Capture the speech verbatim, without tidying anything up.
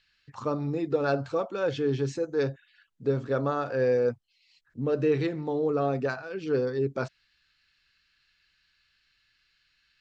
promener Donald Trump, là. Je- j'essaie de, de vraiment euh, modérer mon langage euh, et parce